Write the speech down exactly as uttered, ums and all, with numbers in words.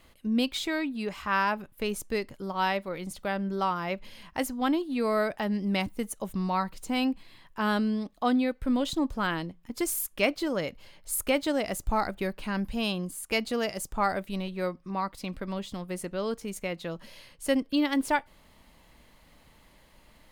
make sure you have Facebook Live or Instagram Live as one of your um, methods of marketing um, on your promotional plan. Just schedule it. Schedule it as part of your campaign. Schedule it as part of, you know, your marketing promotional visibility schedule. So, you know, and start...